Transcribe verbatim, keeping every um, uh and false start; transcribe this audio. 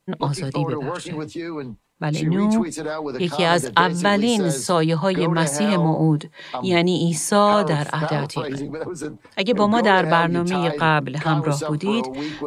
آزادی ببخشه. بله، نوح یکی از اولین سایه های مسیح موعود یعنی عیسی در عهد عتیق. اگه با ما در برنامه قبل همراه بودید